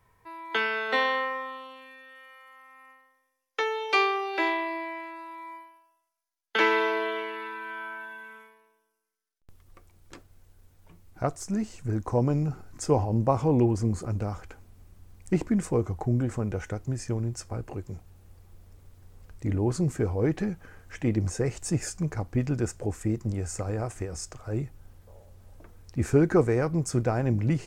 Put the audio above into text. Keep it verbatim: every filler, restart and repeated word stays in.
Herzlich willkommen zur Hornbacher Losungsandacht. Ich bin Volker Kunkel von der Stadtmission in Zweibrücken. Die Losung für heute steht im sechzigsten Kapitel des Propheten Jesaja, Vers drei. Die Völker werden zu deinem Licht